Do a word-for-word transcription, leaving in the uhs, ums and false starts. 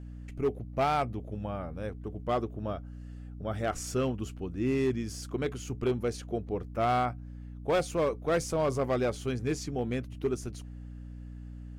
preocupado com uma, né, preocupado com uma, uma reação dos poderes? Como é que o Supremo vai se comportar? Qual é a sua, quais são as avaliações nesse momento de toda essa discussão?